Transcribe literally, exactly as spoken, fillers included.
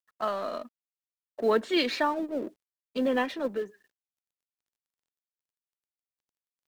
呃，国际商务 （international business）。